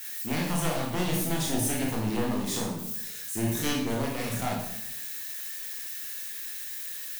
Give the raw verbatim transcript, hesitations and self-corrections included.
נהיה כזה הרבה לפני שהוא השיג את המיליון הראשון. זה התחיל ברגע אחד.